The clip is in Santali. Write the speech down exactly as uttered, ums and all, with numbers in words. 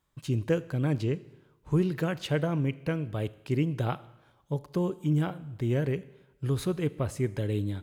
ᱪᱤᱱᱛᱟᱹᱜ ᱠᱟᱱᱟ ᱡᱮ ᱦᱩᱭᱤᱞ ᱜᱟᱨᱰ ᱪᱷᱟᱰᱟ ᱢᱤᱫᱴᱟᱝ ᱵᱟᱭᱤᱠ ᱠᱤᱨᱤᱧ ᱫᱟᱜ ᱚᱠᱛᱚ ᱤᱧᱟᱹᱜ ᱫᱮᱭᱟᱨᱮ ᱞᱚᱥᱚᱫᱼᱮ ᱯᱟᱹᱥᱤᱨ ᱫᱟᱲᱮᱭᱟᱹᱧᱟᱹ ᱾